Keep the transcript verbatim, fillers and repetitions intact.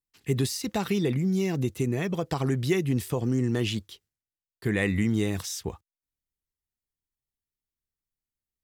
est de séparer la lumière des ténèbres par le biais d'une formule magique, que la lumière soit.